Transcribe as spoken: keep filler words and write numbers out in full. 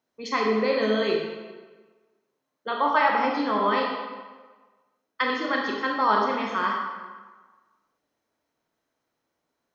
มีชัยดูได้เลยแล้วก็ค่อยเอาไปให้พี่น้อยอันนี้คือมันผิดขั้นตอนใช่ไหมคะ